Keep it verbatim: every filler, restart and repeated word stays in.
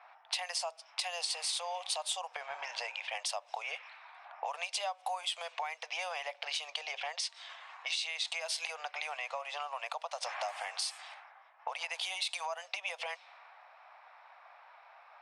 छः सात छः से सौ सात सौ रुपये में मिल जाएगी फ्रेंड्स आपको ये। और नीचे आपको इसमें पॉइंट दिए हुए हैं इलेक्ट्रीशियन के लिए फ्रेंड्स, इससे इसके असली और नकली होने का, ओरिजिनल होने का पता चलता है फ्रेंड्स। और ये देखिए इसकी वारंटी भी है फ्रेंड।